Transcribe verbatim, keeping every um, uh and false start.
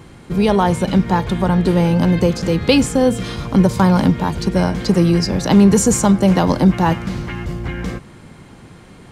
Realize the impact of what I'm doing on a day-to-day basis, on the final impact to the, to the users. I mean, this is something that will impact